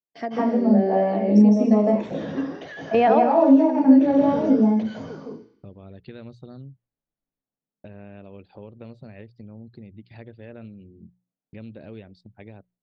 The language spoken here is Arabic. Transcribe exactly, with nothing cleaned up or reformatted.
لحد ما لحد ما ال ال يسيبه المصيبة وتحصل. تحصل. هي هي آه، آه ليها نظرتها عادي يعني. طب على كده مثلًا آآ لو الحوار ده مثلًا عرفتِ إن هو ممكن يدّيكِ حاجة فعلًا جامدة أوي، يعني مثلًا حاجة هت